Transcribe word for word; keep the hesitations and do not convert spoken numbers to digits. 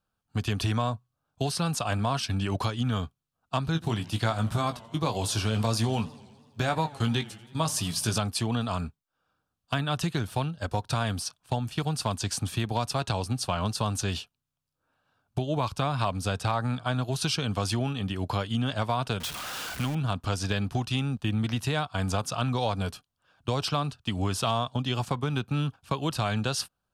Mit dem Thema Russlands Einmarsch in die Ukraine. Ampelpolitiker empört über russische Invasion. Baerbock kündigt massivste Sanktionen an. Ein Artikel von Epoch Times vom vierundzwanzigsten Februar zweitausendzweiundzwanzig. Beobachter haben seit Tagen eine russische Invasion in die Ukraine erwartet. Nun hat Präsident Putin den Militäreinsatz angeordnet. Deutschland, die U S A und ihre Verbündeten verurteilen das